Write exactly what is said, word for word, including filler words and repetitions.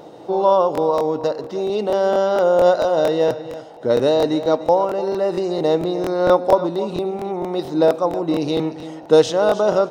الله أو تأتينا آية كذلك قال الذين من قبلهم مثل قولهم تشابهت